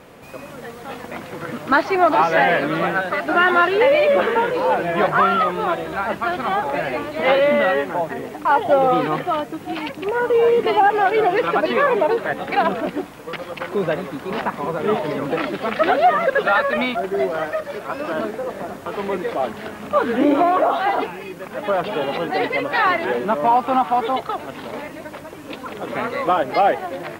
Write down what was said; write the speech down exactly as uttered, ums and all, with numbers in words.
Massimo dove sei? Dov'è Maria? Io voglio Maria. Faccio una foto. Maria, dov'è Maria? Non riesco a vedere. Grazie. Scusa, ripeti questa cosa. Scusatemi. Fatto un po' di soldi. E poi aspetta, poi una foto, una foto. Vai, vai.